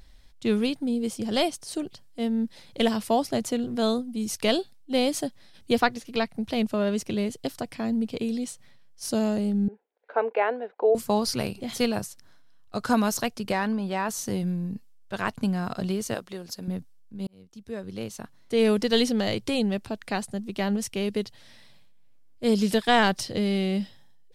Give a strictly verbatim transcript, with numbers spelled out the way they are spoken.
Do you read me, hvis I har læst Sult, øhm, eller har forslag til, hvad vi skal læse. Vi har faktisk ikke lagt en plan for, hvad vi skal læse efter Karin Michaëlis, så øhm, kom gerne med gode forslag ja. til os, og kom også rigtig gerne med jeres øhm, beretninger og læseoplevelser med, med de bøger, vi læser. Det er jo det, der ligesom er ideen med podcasten, at vi gerne vil skabe et øh, litterært øh,